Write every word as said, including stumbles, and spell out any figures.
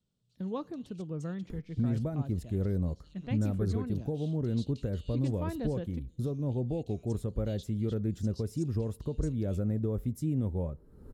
Міжбанківський ринок. На безготівковому ринку теж панував спокій. З одного боку, курс операцій юридичних осіб жорстко прив'язаний до офіційного.